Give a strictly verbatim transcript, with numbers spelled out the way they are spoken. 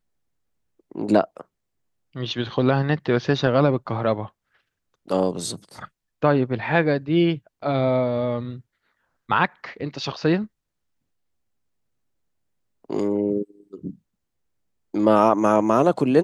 لا. مش بيدخل لها النت، بس هي شغالة بالكهرباء. اه بالظبط. طيب الحاجة دي آم، معاك انت شخصيا؟ مم، مع مع معانا كلنا.